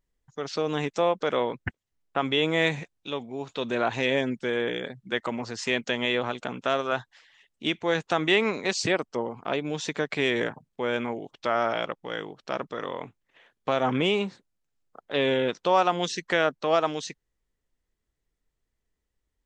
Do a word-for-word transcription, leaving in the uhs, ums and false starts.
personas y todo, pero también es los gustos de la gente, de cómo se sienten ellos al cantarla. Y pues también es cierto, hay música que puede no gustar, puede gustar, pero para mí eh, toda la música, toda la música